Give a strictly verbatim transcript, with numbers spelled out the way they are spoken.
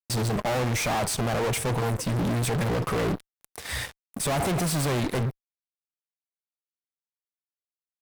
and all your shots, no matter which focal length you use, are going to look great. So I think this is a, a